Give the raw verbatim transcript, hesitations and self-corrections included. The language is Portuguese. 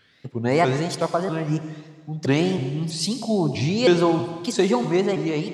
Tipo, né? E às vezes a gente tá fazendo ali um trem, cinco dias ou que seja um mês ali aí.